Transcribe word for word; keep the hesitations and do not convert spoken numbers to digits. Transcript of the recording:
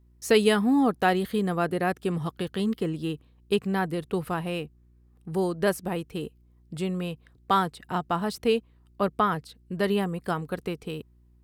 सयाहों और तारीख़ी नवादिरात के मुहक़्क़िक़ीन के लिए एक नादिर तोहफ़ा है। वो दस भाई थे जिनमें पाँच अपाहज थे और पाँच दरिया में काम करते थे।